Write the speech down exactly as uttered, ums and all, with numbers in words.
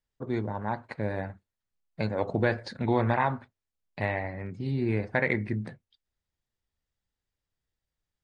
برضه يبقى معاك آه، العقوبات جوه الملعب. آه، دي فرقت جدا.